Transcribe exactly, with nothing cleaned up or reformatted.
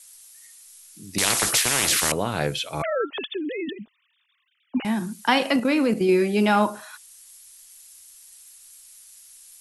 the opportunities for our lives are just amazing. Yeah, I agree with you. You know,